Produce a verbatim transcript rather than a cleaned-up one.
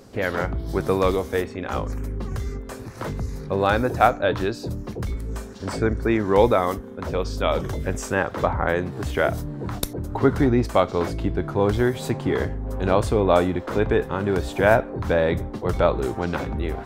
camera with the logo facing out. Align the top edges and simply roll down until snug and snap behind the strap. Quick release buckles keep the closure secure and also allow you to clip it onto a strap, bag, or belt loop when not in use.